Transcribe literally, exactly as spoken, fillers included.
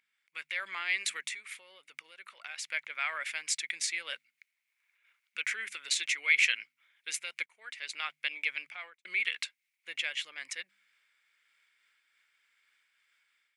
but their minds were too full of the political aspect of our offense to conceal it. The truth of the situation is that the court has not been given power to meet it, the judge lamented.